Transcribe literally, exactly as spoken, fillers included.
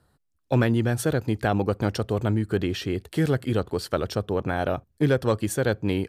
Amennyiben szeretnéd támogatni a csatorna működését, kérlek iratkozz fel a csatornára, illetve aki szeretné,